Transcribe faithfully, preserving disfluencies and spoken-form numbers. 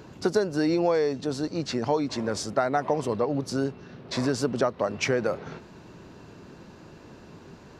这阵子因为就是疫情后疫情的时代，那公所的物资其实是比较短缺的。